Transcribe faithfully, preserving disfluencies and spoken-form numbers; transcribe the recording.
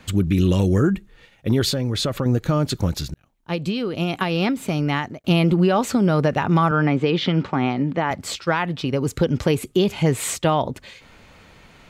would be lowered. And you're saying we're suffering the consequences now. I do. And I am saying that. And we also know that that modernization plan, that strategy that was put in place, it has stalled.